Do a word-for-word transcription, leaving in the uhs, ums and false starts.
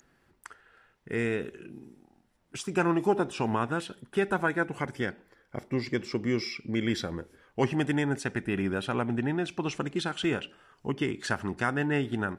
ε, στην κανονικότητα της ομάδας και τα βαριά του χαρτιά, αυτούς για τους οποίους μιλήσαμε. Όχι με την έννοια της επιτηρίδας, αλλά με την έννοια της ποδοσφαιρικής αξίας. Οκ, okay, ξαφνικά δεν έγιναν